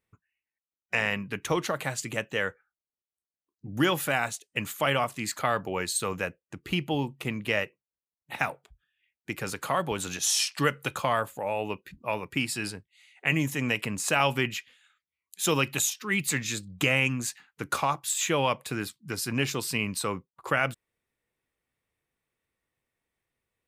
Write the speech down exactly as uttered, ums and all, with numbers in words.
And the tow truck has to get there real fast and fight off these carboys so that the people can get help, because the carboys will just strip the car for all the all the pieces and anything they can salvage. So like the streets are just gangs. The cops show up to this this initial scene. So Crab's